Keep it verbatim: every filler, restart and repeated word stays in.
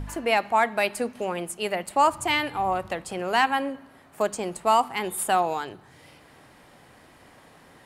to be apart by two points, either twelve ten or thirteen eleven, fourteen twelve, and so on.